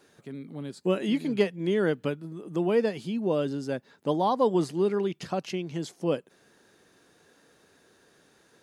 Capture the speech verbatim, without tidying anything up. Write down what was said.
And when it's well, you can get near it, but the way that he was is that the lava was literally touching his foot.